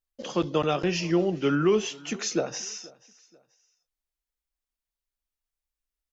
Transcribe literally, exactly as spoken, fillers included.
Se rencontre dans la région de Los Tuxtlas.